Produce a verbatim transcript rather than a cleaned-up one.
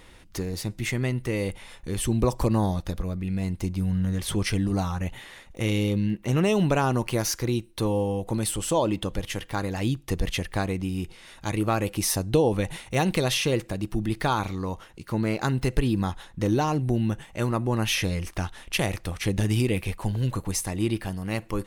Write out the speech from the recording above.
semplicemente eh, su un blocco note probabilmente di un, del suo cellulare, e, e non è un brano che ha scritto come suo solito per cercare la hit, per cercare di arrivare chissà dove, e anche la scelta di pubblicarlo come anteprima dell'album è una buona scelta. Certo, c'è da dire che comunque questa lirica non è poi